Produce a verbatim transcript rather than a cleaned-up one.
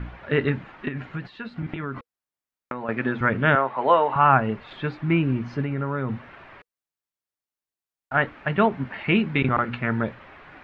If, if it's just me recording like it is right now, hello, hi, it's just me sitting in a room. I, I don't hate being on camera.